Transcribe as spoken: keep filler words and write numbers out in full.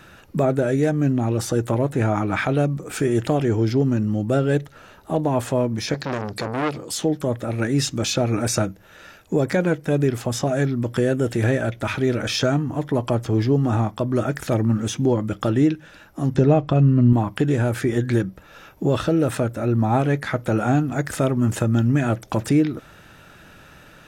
بعد أيام على سيطرتها على حلب في إطار هجوم مباغت أضعف بشكل كبير سلطة الرئيس بشار الأسد. وكانت هذه الفصائل بقيادة هيئة تحرير الشام أطلقت هجومها قبل أكثر من أسبوع بقليل انطلاقا من معقلها في إدلب، وخلفت المعارك حتى الآن أكثر من ثمانمائة قتيل